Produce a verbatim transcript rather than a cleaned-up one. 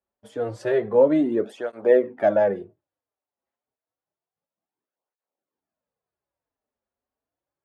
Opción C, Gobi y opción D, Calari.